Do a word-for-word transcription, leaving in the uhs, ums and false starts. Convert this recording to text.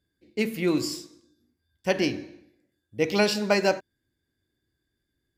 if use. thirteen. Declaration by the